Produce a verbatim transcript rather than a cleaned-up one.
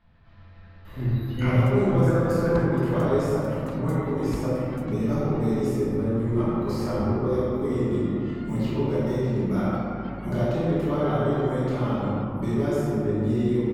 أكون مثلًا مثلًا ikiwa aysan umwe wese reba aho wese oluvannyuma kussaako obwoya kw'eri mu kibuga Edinburgh ng'ate emitwalo abiri mu etaano be baasimba ennyo eyo